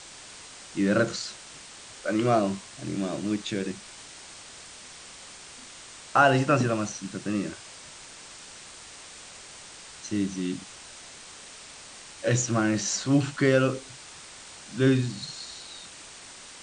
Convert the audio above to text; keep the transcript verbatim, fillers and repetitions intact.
y de retos. Animado, animado, muy chévere. Ah, la digital sí era más entretenida. Sí, sí. Es man, es uf, que ya lo, lo-